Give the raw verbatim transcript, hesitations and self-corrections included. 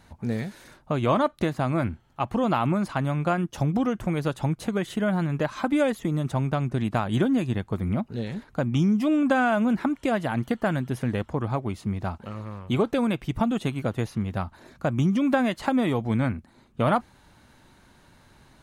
네. 어, 연합 대상은 앞으로 남은 사 년간 정부를 통해서 정책을 실현하는데 합의할 수 있는 정당들이다. 이런 얘기를 했거든요. 네. 그러니까 민중당은 함께하지 않겠다는 뜻을 내포를 하고 있습니다. 아하. 이것 때문에 비판도 제기가 됐습니다. 그러니까 민중당의 참여 여부는 연합